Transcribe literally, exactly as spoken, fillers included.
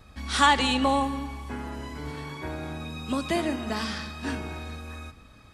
針も持てるんだ。